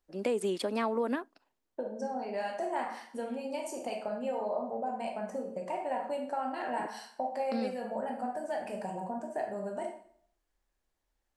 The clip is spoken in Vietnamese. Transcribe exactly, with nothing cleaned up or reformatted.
vấn đề gì cho nhau luôn á. Đúng rồi, đó, tức là giống như nhá, chị thấy có nhiều ông bố bà mẹ còn thử cái cách là khuyên con á là ok, bây Ừ. giờ mỗi lần con tức giận, kể cả là con tức giận đối với bất